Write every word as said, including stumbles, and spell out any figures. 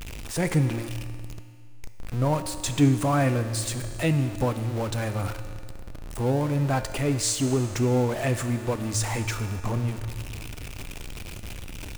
Secondly, not to do violence to anybody whatever, for in that case you will draw everybody's hatred upon you.